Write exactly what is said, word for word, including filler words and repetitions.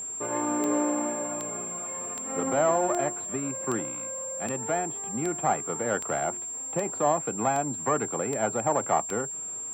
The Bell X V three, an advanced new type of aircraft, takes off and lands vertically as a helicopter